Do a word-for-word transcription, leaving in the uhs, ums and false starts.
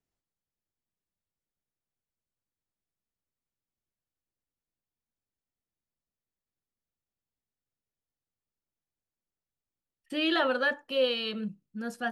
Sí, la verdad que nos